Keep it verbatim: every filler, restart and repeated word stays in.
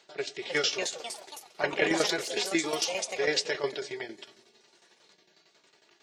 prestigioso han querido ser testigos de este acontecimiento.